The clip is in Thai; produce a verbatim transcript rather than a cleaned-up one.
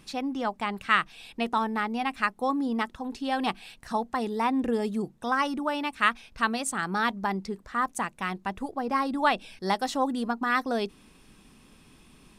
เช่นเดียวกันค่ะในตอนนั้นเนี่ยนะคะก็มีนักท่องเที่ยวเนี่ยเขาไปแล่นเรืออยู่ใกล้ด้วยนะคะทำให้สามารถบันทึกภาพจากการปะทุไว้ได้ด้วยและก็โชคดีมากๆเลย